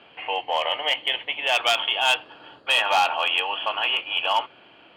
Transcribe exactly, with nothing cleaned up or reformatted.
و باران مه گرفتگی در برخی از محورهای استانهای ایلام